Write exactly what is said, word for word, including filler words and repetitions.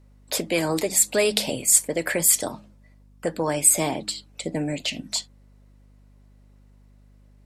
"To build a display case for the crystal," the boy said to the merchant.